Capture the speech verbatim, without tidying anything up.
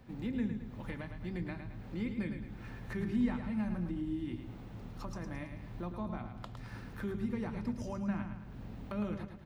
นิดนึงโอเคไหมนิดนึงนะนิดนึงคือพี่อยากให้งานมันดีเข้าใจไหมแล้วก็แบบคือพี่ก็อยากให้ทุกคนน่ะเออ